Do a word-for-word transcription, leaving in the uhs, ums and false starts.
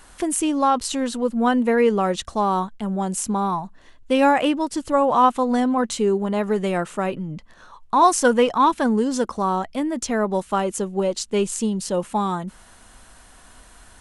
often see lobsters with one very large claw and one small. They are able to throw off a limb or two whenever they are frightened. Also, they often lose a claw in the terrible fights of which they seem so fond.